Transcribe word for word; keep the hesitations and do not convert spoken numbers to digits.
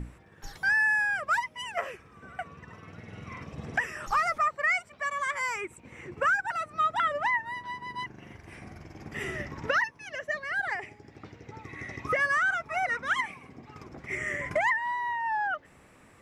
Ah, vai, filha! Olha pra frente, Pera La Reis! Vai, Balanço Malvado! Vai, vai, vai, vai! Vai, filha, acelera! Acelera, filha, vai!